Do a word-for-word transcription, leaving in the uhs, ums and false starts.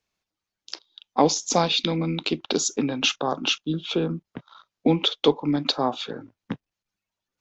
Auszeichnungen gibt es in den Sparten Spielfilm und Dokumentarfilm.